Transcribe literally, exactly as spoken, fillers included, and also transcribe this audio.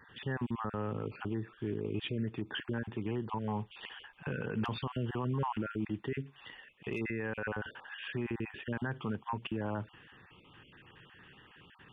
H M euh, savait que H M était très bien intégré dans, euh, dans son environnement, là où il était. Et euh, c'est, c'est un acte honnêtement qui a